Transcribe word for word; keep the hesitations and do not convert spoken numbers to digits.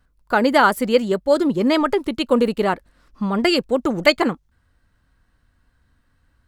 கணித ஆசிரியர் எப்போதும் என்னை மட்டும் திட்டிக் கொண்டிருக்கிறார். மண்டையைப் போட்டு உடைக்கணும்.